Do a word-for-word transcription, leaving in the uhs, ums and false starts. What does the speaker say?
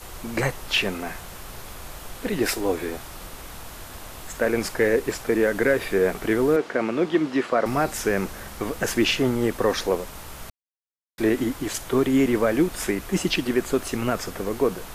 Гатчина. Предисловие. Сталинская историография привела ко многим деформациям в освещении прошлого. И истории революции тысяча девятьсот семнадцатого года.